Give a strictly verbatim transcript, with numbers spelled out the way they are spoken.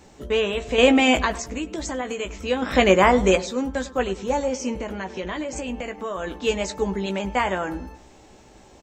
P F M, adscritos a la Dirección General de Asuntos Policiales Internacionales e Interpol, quienes cumplimentaron